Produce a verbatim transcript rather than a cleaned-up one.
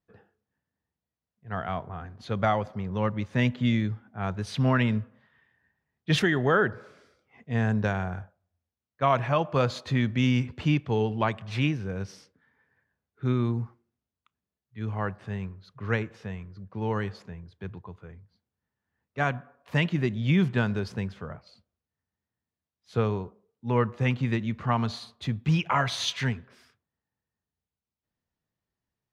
in our outline. So bow with me. Lord, we thank you uh, this morning just for your word. And uh, God, help us to be people like Jesus who do hard things, great things, glorious things, biblical things. God, thank you that you've done those things for us. So, Lord, thank you that you promise to be our strength.